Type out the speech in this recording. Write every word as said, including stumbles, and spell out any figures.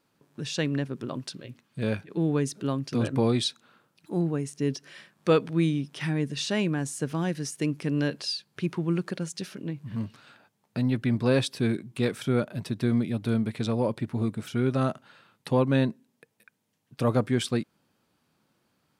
the shame never belonged to me. Yeah. It always belonged to Those them. Those boys. Always did. But we carry the shame as survivors, thinking that people will look at us differently. Mm-hmm. And you've been blessed to get through it and to do what you're doing, because a lot of people who go through that torment, drug abuse, like